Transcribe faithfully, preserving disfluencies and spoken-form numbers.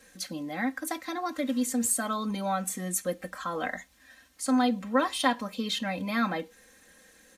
between there because I kind of want there to be some subtle nuances with the color. So my brush application right now, my